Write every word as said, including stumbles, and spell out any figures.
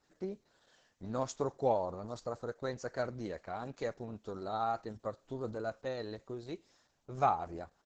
il nostro cuore, la nostra frequenza cardiaca, anche appunto la temperatura della pelle, così varia.